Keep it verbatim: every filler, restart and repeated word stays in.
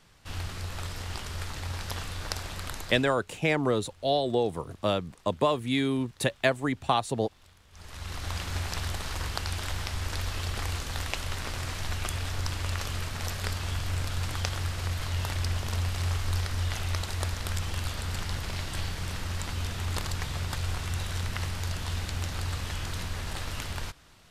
And there are cameras all over, uh, above you to every possible.